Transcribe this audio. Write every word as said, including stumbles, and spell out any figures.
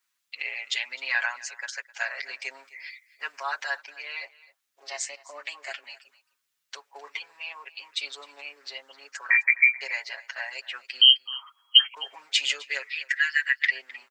Gemini आराम से कर सकता है, लेकिन जब बात आती है जैसे कोडिंग करने की, तो कोडिंग में और इन चीज़ों में जेमिनी थोड़ा रह जाता है, क्योंकि वो उन चीज़ों पे अभी इतना ज़्यादा ट्रेन नहीं